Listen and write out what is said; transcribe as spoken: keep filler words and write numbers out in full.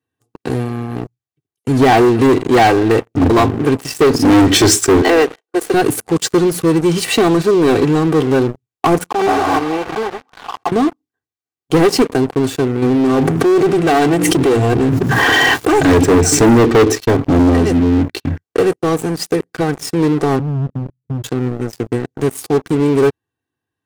ıı, yerli yerli olan Britishler için. Manchester. Evet. Mesela İskoçların söylediği hiçbir şey anlaşılmıyor. İrlandalıların. Artık onları anlayabiliyorum. Ama gerçekten konuşamıyorum ya. Bu böyle bir lanet gibi yani. Ben evet evet. Senin de pratik yapman lazım. Evet. Ki. Evet bazen işte kardeşim beni daha konuşamıyor İngilizce diye. Let's talk in English.